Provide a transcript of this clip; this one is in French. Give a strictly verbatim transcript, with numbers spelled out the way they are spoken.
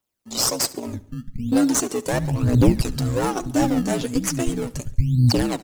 du sens pour nous. Lors de cette étape, on va donc devoir davantage expérimenter. Cela va